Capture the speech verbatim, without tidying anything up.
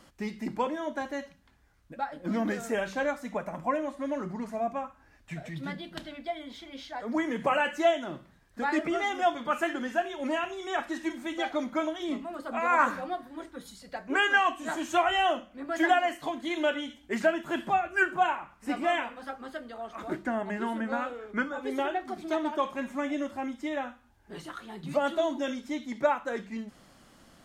T'es, t'es pas bien dans ta tête. Bah, écoute, non mais euh... c'est la chaleur, c'est quoi? T'as un problème en ce moment? Le boulot ça va pas? Tu, bah, tu, tu m'as dit que t'aimais bien aller chez les chats. Oui mais pas la tienne. T'es bah, épinée, moi, merde, mais pas celle de mes amis. On est amis, merde, qu'est-ce que tu me fais dire bah, comme connerie? Moi, moi ça me ah dérange pas. Moi, moi je peux sucer ta bite. Mais non, tu suces rien. Moi, tu la laisses me... tranquille ma bite. Et je la mettrai pas nulle part. C'est bah, clair. Moi, moi, ça, moi ça me dérange pas. Ah, putain, mais non, mais ma... Euh... mais ma... mais ma... Putain, mais t'es en train de flinguer notre amitié là. Mais c'est rien du tout. vingt ans d'amitié qui partent avec une...